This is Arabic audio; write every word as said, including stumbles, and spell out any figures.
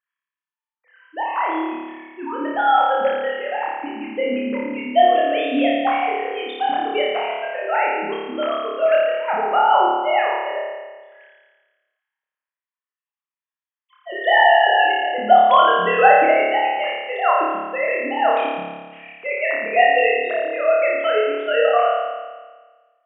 جدا جدا جدا ولما يستحيل يشتغل ويستحيل انه عايز يبص لراسه وتقعد تلعبوا بقى وبتاع وكده. لا ده خالص دلوقتي هيلاقي قوي قوي كان بجد هو كان طيب مش طيار.